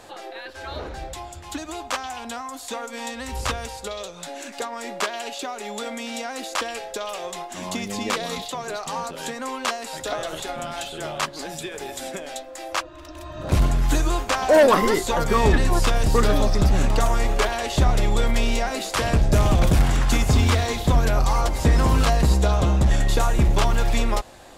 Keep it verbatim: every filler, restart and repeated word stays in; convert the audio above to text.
Flip a bag, now I'm serving a Tesla. Got my bag, shawty with me, I stepped up. G T A for the ops, ain't no less stuff. Let's do this. Flip a bag, oh, I hit it. Let's go. Where's the fucking team? Got my bag, shawty with me, I stepped up. G T A for the ops, ain't no less stuff. Shawty wanna be my